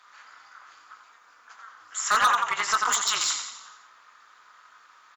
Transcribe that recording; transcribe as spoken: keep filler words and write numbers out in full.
Салют, перезапустись.